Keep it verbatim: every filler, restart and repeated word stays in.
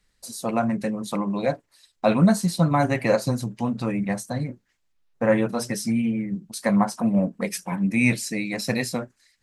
solamente en un solo lugar. Algunas sí son más de quedarse en su punto y ya está ahí, pero hay otras que sí buscan más como expandirse y hacer eso.